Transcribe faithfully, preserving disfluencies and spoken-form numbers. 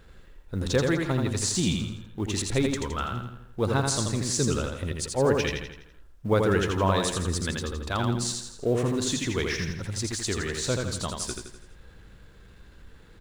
and that every kind of esteem which is paid to a man will have something similar in its origin, whether it arise from his mental endowments or from the situation of his exterior circumstances.